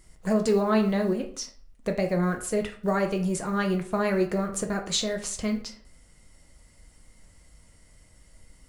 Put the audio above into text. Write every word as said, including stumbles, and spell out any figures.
Well, do I know it? The beggar answered, writhing his eye in fiery glance about the sheriff's tent.